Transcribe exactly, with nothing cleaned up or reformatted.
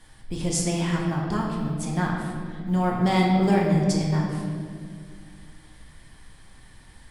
because they have not documents enough, nor men learned enough.